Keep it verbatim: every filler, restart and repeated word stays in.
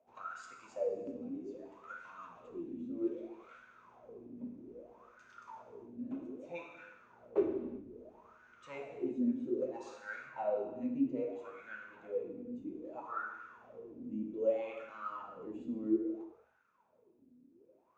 sticky side is a lot easier to use your sword. Tape. Tape is absolutely necessary. Uh, packing tape is what you're going to be doing to cover the blade on your sword.